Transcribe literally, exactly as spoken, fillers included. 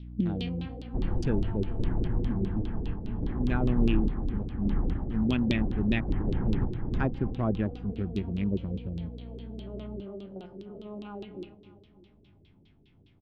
you know, to, to not only from one band to the next, but the types of projects in terms of different angles on things.